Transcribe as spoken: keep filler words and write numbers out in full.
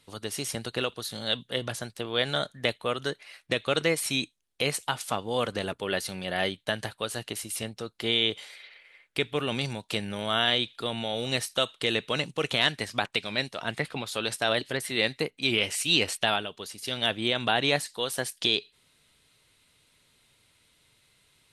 Vos decís, siento que la oposición es, es bastante buena, de acuerdo, de acuerdo si es a favor de la población. Mira, hay tantas cosas que sí siento que que por lo mismo que no hay como un stop que le ponen, porque antes, va, te comento, antes como solo estaba el presidente y eh, sí estaba la oposición, habían varias cosas que